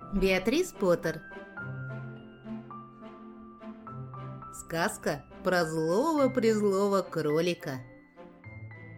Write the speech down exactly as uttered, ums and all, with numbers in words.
Беатрис Поттер. Сказка про злого-призлого кролика.